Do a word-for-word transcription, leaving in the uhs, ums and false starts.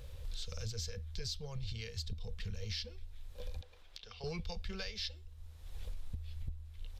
So as I said, this one here is the population, the whole population.